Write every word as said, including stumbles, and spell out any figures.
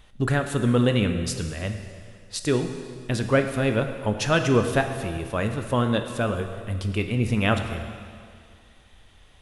Look out for the Millennium, Mister Man. Still, as a great favour, I'll charge you a fat fee if I ever find that fellow and can get anything out of him.